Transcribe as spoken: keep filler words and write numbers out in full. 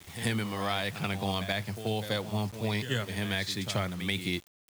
him and Mariah kind of going back and forth at one point. Yeah. Him actually trying to make it